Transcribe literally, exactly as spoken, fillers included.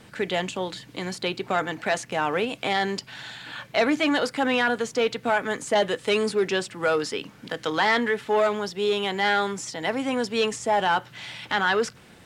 credentialed in the State Department press gallery, and everything that was coming out of the State Department said that things were just rosy, that the land reform was being announced and everything was being set up, and I was